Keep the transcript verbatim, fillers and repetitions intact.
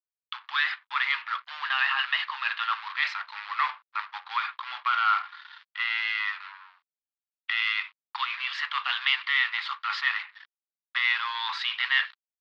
Tú puedes, por ejemplo, una vez al mes comerte una hamburguesa, como no. Tampoco es como para eh, eh, cohibirse totalmente de esos placeres. Pero sí tener